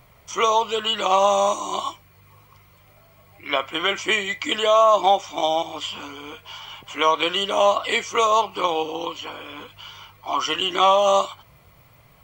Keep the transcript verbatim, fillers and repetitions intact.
Fleur de lilas, la plus belle fille qu'il y a en France. Fleur de lilas et fleur de rose, Angelina.